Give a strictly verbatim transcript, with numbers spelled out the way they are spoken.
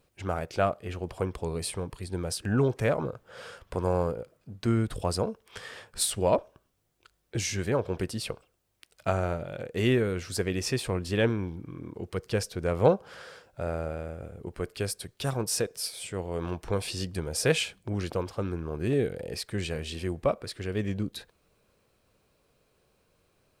Je m'arrête là et je reprends une progression en prise de masse long terme pendant deux trois ans, soit je vais en compétition. Euh, et euh, je vous avais laissé sur le dilemme au podcast d'avant, euh, au podcast quarante-sept sur mon point physique de ma sèche, où j'étais en train de me demander est-ce que j'y vais ou pas, parce que j'avais des doutes.